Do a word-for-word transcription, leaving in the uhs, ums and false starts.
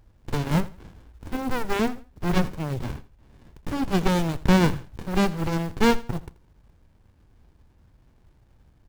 네, 한국을 잃었습니다. 큰 기계이니까 노래 부르는 게